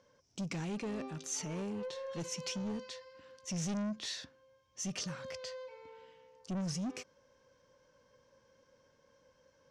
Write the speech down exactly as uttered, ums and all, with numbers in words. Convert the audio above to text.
Die Geige erzählt, rezitiert, sie singt, sie klagt. Die Musik